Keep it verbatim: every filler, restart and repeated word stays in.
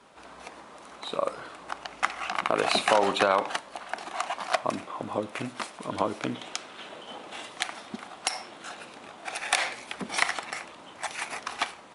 So now this folds out. I'm, I'm hoping. I'm hoping.